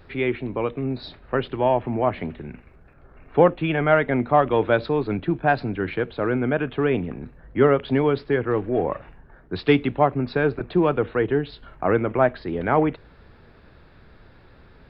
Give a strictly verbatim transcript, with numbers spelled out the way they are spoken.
Negotiation bulletins, first of all from Washington. Fourteen American cargo vessels and two passenger ships are in the Mediterranean, Europe's newest theater of war. The State Department says the two other freighters are in the Black Sea, and now we...